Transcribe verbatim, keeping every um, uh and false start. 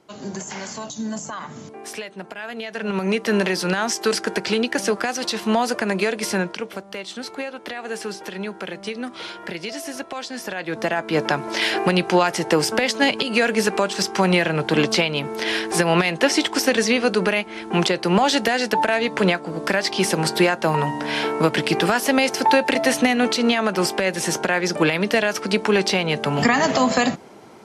да се насочим насам. След направен ядрено-магнитен резонанс в турската клиника се оказва, че в мозъка на Георги се натрупва течност, която трябва да се отстрани оперативно, преди да се започне с радиотерапията. Манипулацията е успешна и Георги започва с планираното лечение. За момента всичко се развива добре. Момчето може даже да прави по няколко крачки и самостоятелно. Въпреки това семейството е притеснено, че няма да успее да се справи с големите разходи по лечението му. Крайната оферта